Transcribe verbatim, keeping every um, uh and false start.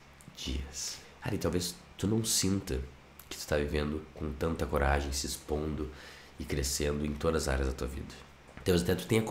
dias. Cara, e talvez tu não sinta que tu tá vivendo com tanta coragem, se expondo e crescendo em todas as áreas da tua vida. Talvez até tu tenha